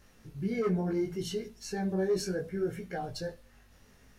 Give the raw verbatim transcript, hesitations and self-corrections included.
Biemolitici sembra essere più efficace